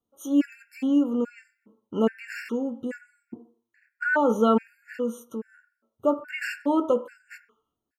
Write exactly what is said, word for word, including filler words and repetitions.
противную напишу письмо, а замужество, как что такое.